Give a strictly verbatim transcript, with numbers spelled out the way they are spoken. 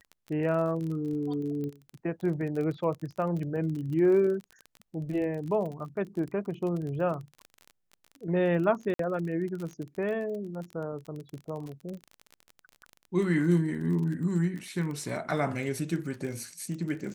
ayant euh, peut-être des ressortissants du même milieu, ou bien, bon, en fait, quelque chose du genre. Mais là, c'est à la mairie que ça se fait, là, ça, ça me surprend beaucoup. Oui, oui, oui, oui, oui, oui, oui, oui, chez nous, c'est à à la mairie. Si tu peux t'ins- si tu peux t'inscrire